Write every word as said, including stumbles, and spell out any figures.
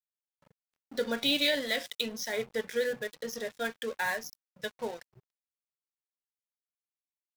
The material left inside the drill bit is referred to as the core.